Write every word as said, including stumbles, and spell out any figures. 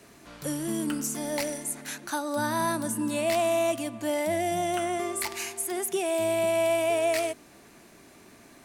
Үнсіз қаламыз неге біз